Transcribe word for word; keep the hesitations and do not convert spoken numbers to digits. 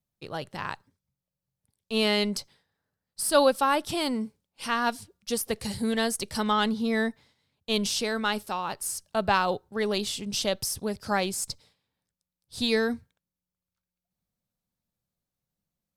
like that. And so if I can have just the kahunas to come on here and share my thoughts about relationships with Christ here,